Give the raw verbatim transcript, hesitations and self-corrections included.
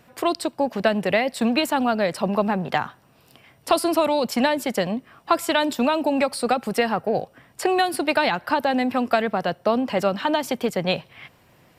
프로축구 구단들의 준비 상황을 점검합니다. 첫 순서로 지난 시즌 확실한 중앙 공격수가 부재하고 측면 수비가 약하다는 평가를 받았던 대전 하나시티즌이